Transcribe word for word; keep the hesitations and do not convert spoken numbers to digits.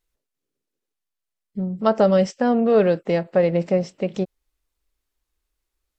うん。また、まあ、イスタンブールってやっぱり歴史的